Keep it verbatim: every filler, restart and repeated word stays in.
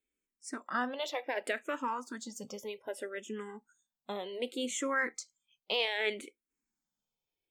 So I'm going to talk about Duck the Halls, which is a Disney Plus original um, Mickey short, and